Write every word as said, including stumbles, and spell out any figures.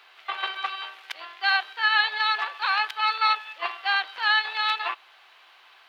İstersen yanım kalsın, istersen yanım.